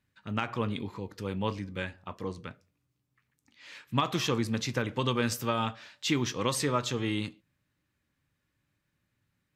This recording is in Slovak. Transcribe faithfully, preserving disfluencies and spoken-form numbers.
a nakloní ucho k tvojej modlitbe a prosbe. V Matúšovi sme čítali podobenstva, či už o rozsievačovi,